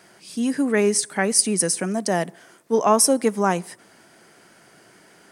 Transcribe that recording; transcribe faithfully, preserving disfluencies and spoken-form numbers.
He who raised Christ Jesus from the dead will also give life